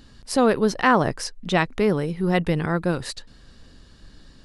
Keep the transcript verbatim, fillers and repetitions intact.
So it was Alex, Jack Bailey, who had been our ghost.